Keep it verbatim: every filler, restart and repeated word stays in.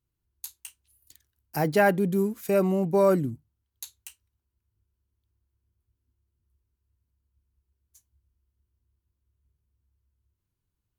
Ajá dúdú fẹ́ mú bọ́ọ̀lù.